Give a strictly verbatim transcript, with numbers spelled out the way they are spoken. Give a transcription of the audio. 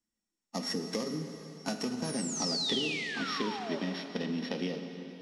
Al seu torn, atorgaren a l'actriu els seus primers premis Ariel.